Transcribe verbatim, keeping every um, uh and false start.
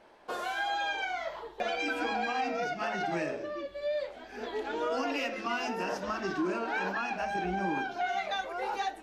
If your mind is managed well, only a mind that's managed well, a mind that's renewed,